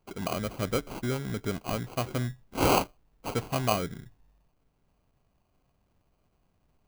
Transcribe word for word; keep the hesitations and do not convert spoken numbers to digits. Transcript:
in einer Verwechslung mit dem einfachen Ja zu vermeiden.